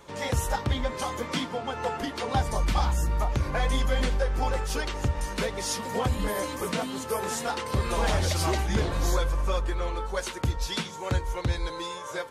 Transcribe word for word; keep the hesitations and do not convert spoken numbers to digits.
Can't stop me, I'm dropping even with the people as my posse. And even if they pull their triggers, they can shoot one man, but nothing's gonna stop the clash. Whoever thugging on the quest to get G's, running from enemies.